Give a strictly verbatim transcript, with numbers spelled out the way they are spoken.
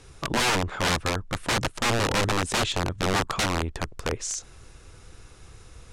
long, however, before the formal organization of the new colony took place.